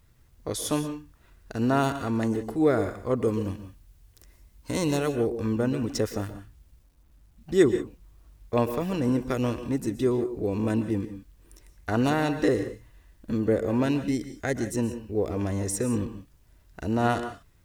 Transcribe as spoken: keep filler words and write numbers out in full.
ɔsom anaa amanyɔkuo a ɔdɔm no. Hɛn nyinara wɔ mmara no mu kyɛfa. Bio, ɔmfa ho na nyimpa no ne dze bio wɔ ɔman bi mu, anaa dɛ mbrɛ ɔman bi agye dzin wɔ amanyɔsɛm mu, anaa